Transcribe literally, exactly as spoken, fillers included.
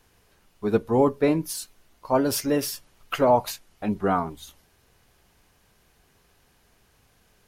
with the Broadbents, Collersless, Clarks and Browns.